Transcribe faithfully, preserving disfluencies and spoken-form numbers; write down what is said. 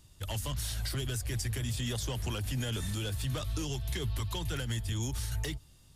Enfin, Cholet Basket s'est qualifié hier soir pour la finale de la FIBA Eurocup. Quant à la météo, et